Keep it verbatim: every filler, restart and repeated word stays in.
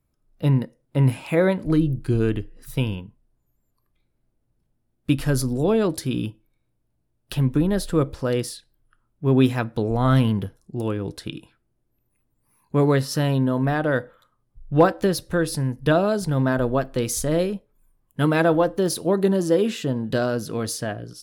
an inherently good thing. Because loyalty can bring us to a place where we have blind loyalty. Where we're saying no matter what this person does, no matter what they say, no matter what this organization does or says,